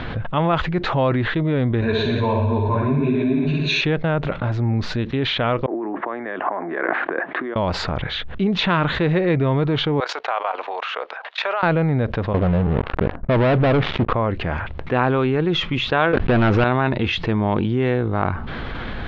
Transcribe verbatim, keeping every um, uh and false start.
اما وقتی که تاریخی بیایم بهش نگاه بکنیم می‌بینیم که چقدر از موسیقی شرق اروپا این الهام گرفته توی آثارش. این چرخه ادامه داشته باعث تبلور شده. چرا الان این اتفاق نمیفته و باید براش چی کار کرد؟ دلایلش بیشتر به نظر من اجتماعیه و